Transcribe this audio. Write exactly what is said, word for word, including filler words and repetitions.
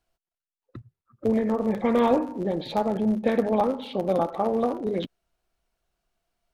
Un enorme fanal llançava llum tèrbola sobre la taula i les